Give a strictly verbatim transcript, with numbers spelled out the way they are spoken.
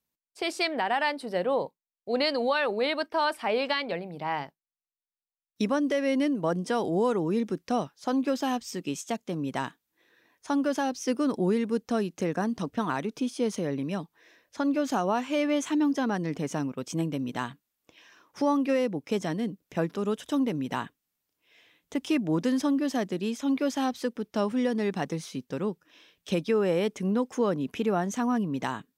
칠십 나라란 주제로 오는 오월 오일부터 사일간 열립니다. 이번 대회는 먼저 오월 오일부터 선교사 합숙이 시작됩니다. 선교사 합숙은 오일부터 이틀간 덕평 알유티씨에서 열리며 선교사와 해외 사명자만을 대상으로 진행됩니다. 후원교회 목회자는 별도로 초청됩니다. 특히 모든 선교사들이 선교사 합숙부터 훈련을 받을 수 있도록 개교회의 등록 후원이 필요한 상황입니다.